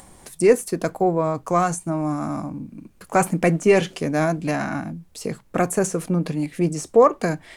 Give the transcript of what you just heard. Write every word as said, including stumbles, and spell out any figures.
в детстве такого классного, классной поддержки, да, для всех процессов внутренних в виде спорта,